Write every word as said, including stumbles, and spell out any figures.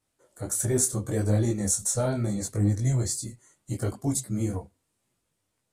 как средство преодоления социальной несправедливости и как путь к миру.